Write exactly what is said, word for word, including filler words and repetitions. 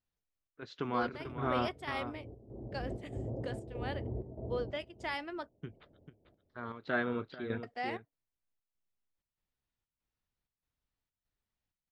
Customer. बोलता है कि हाँ भैया चाय हाँ। में कस्टमर बोलता है कि चाय में मक्खी हाँ चाय में मक्खी है। आता है।